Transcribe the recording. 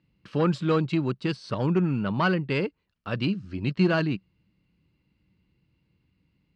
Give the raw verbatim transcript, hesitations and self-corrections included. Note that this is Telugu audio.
హెడ్ఫోన్స్లోంచి వచ్చే సౌండును నమ్మాలంటే అది విని తీరాలి.